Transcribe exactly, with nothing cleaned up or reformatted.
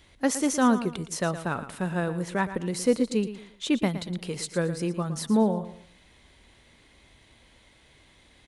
As this argued itself out for her with rapid lucidity, she bent and kissed Rosie once more.